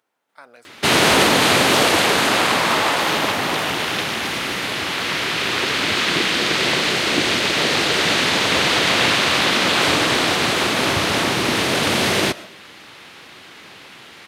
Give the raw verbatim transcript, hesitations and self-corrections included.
อ่านหนังสือ